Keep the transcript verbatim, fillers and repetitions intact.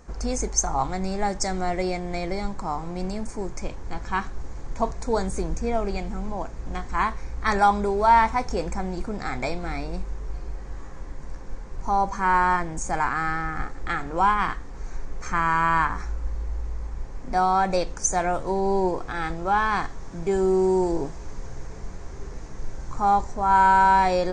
ที่สิบสองอันนี้เราจะมาเรียนในเรื่องของ meaningful text นะคะทบทวนสิ่งที่เราเรียนทั้งหมดนะคะอ่ะลองดูว่าถ้าเขียนคำนี้คุณอ่านได้ไหมพอพานสระอาอ่านว่าพาดอเด็กสระอูอ่านว่าดูคอควาย